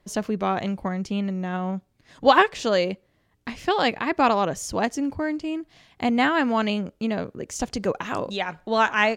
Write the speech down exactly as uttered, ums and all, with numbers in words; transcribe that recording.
stuff we bought in quarantine. And now, well, actually, I feel like I bought a lot of sweats in quarantine, and now I'm wanting, you know, like stuff to go out. Yeah. Well, I